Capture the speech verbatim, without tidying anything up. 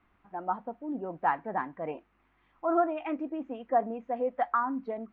अपना महत्वपूर्ण योगदान प्रदान करें। उन्होंने एन टी पी सी कर्मी सहित आम जन